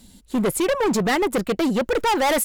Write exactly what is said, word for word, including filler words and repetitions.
இந்த சிடுமூஞ்சி மேனேஜர் கிட்ட எப்படித்தான் வேலை